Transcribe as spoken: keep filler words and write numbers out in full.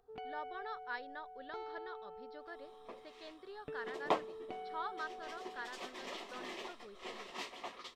ଲବଣ ଆଇନ ଉଲ୍ଲଂଘନ ଅଭିଯୋଗରେ ସେ କେନ୍ଦ୍ରୀୟ କାରାଗାରରେ ଛଅ ମାସର କାରାଦଣ୍ଡରେ ଦଣ୍ଡିତ ହୋଇଥିଲେ ।